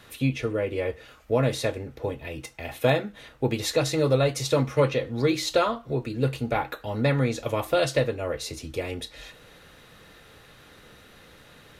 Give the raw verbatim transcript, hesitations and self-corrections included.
Future Radio one oh seven point eight F M. We'll be discussing all the latest on Project Restart. We'll be looking back on memories of our first ever Norwich City games.